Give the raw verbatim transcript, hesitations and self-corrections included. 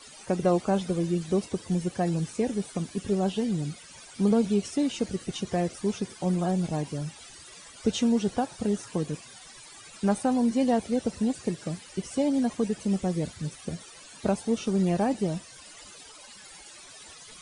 когда у каждого есть доступ к музыкальным сервисам и приложениям, многие все еще предпочитают слушать онлайн-радио. Почему же так происходит? На самом деле ответов несколько, и все они находятся на поверхности. Прослушивание радио